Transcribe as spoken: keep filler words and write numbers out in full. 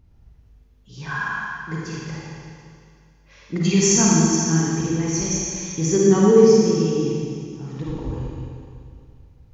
Я где-то, где сам не знаю, переносясь из одного измерения в другое.